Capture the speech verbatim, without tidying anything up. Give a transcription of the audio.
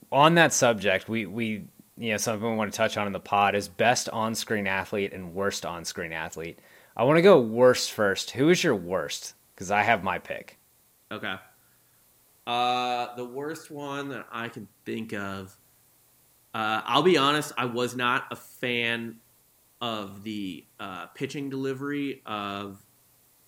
on that subject, we, we, you know, something we want to touch on in the pod is best on-screen athlete and worst on-screen athlete. I want to go worst first. Who is your worst? Because I have my pick. Okay. Uh, the worst one that I can think of, uh, I'll be honest, I was not a fan of the uh, pitching delivery of